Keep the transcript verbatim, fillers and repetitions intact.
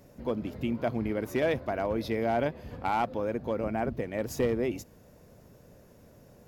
con distintas universidades para hoy llegar a poder coronar, tener sede y